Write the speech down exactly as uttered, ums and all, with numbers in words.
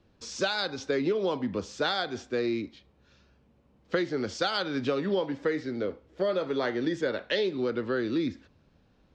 Side the stage. You don't want to be beside the stage, facing the side of the joint. You want to be facing the front of it, like at least at an angle at the very least.